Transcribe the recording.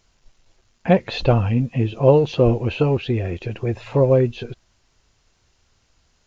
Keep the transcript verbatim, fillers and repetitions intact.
Eckstein is also associated with Freud's